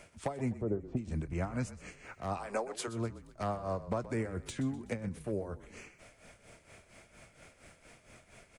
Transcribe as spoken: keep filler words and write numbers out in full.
fighting for their season, to be honest. Uh, I know it's early, uh, but they are two and four.